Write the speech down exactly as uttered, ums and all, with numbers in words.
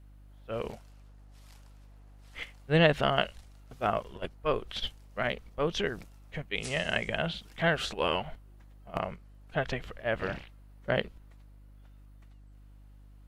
So then I thought about like boats, right? Boats are convenient, I guess. Kind of slow. Um, kind of take forever, right?